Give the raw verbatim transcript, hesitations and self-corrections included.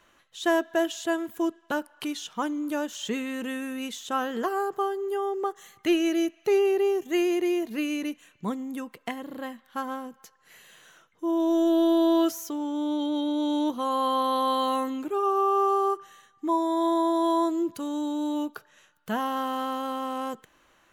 Sebesen fut a kis hangya, sűrű is a lába nyoma, tiri, tiri, riri, riri, mondjuk erre hát. Hosszú hangra mondtuk, tehát